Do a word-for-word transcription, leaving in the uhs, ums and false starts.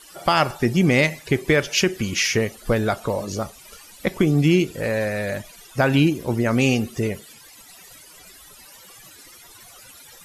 parte di me che percepisce quella cosa. E quindi eh, da lì ovviamente